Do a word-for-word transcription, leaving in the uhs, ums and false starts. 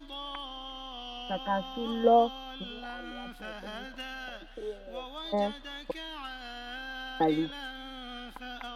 تكاسل فهدى ووجدك عائلا